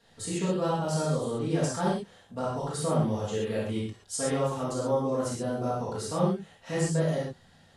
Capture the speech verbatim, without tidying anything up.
سی شد و پس از آزادی از قید به پاکستان مهاجر گردید. سیاف همزمان با رسیدن به پاکستان حزب